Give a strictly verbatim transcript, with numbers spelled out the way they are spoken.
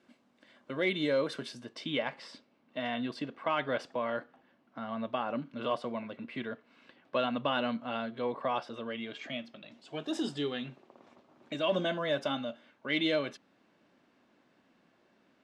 The radio switches to T X, and you'll see the progress bar uh, on the bottom. There's also one on the computer, but on the bottom, uh, go across as the radio is transmitting. So what this is doing is all the memory that's on the radio, it's